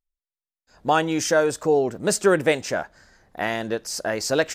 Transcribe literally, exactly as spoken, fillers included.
My new show is called Mister Adventure, and it's a selection